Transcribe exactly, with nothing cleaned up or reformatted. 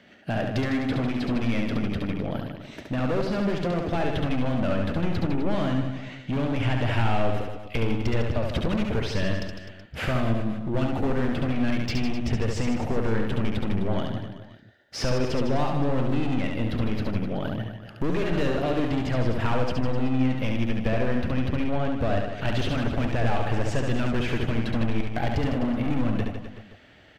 uh, during twenty twenty and twenty twenty-one. Now, those numbers don't apply to twenty-one, though. In twenty twenty-one, you only had to have a dip of twenty percent from one quarter in twenty nineteen to the same quarter in twenty twenty-one. So it's a lot more lenient in twenty twenty-one. We'll get into other details of how it's more lenient and even better in twenty twenty-one, but I just wanted to point that out because I said the numbers for twenty twenty. I didn't want anyone to